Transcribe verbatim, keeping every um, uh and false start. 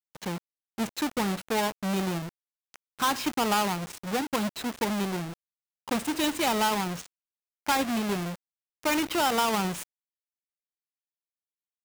is two point four million. Hardship allowance, one point two four million. Constituency allowance, five million. Furniture allowance,